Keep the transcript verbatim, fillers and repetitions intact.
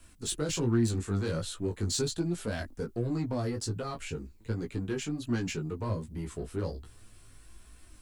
The special reason for this will consist in the fact that only by its adoption can the conditions mentioned above be fulfilled.